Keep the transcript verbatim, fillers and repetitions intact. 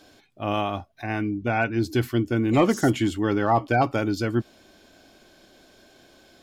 Uh, and that is different than in yes. other countries where they're opt out. That is every